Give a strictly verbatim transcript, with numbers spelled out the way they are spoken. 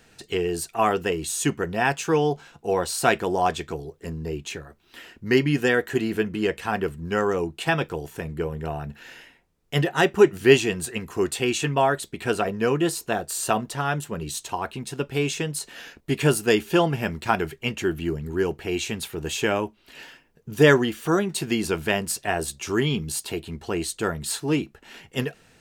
is, are they supernatural or psychological in nature? Maybe there could even be a kind of neurochemical thing going on. And I put visions in quotation marks because I noticed that sometimes when he's talking to the patients, because they film him kind of interviewing real patients for the show, they're referring to these events as dreams taking place during sleep. And